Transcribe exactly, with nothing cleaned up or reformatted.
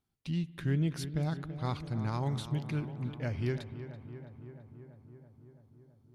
Die Königsberg brachte Nahrungsmittel und erhielt